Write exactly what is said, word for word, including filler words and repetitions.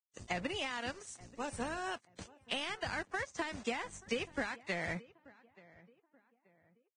Ebony Adams. What's up? And our first-time guest, Dave Proctor.